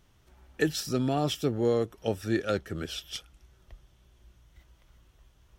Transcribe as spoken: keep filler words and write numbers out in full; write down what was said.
It's the masterwork of the alchemists.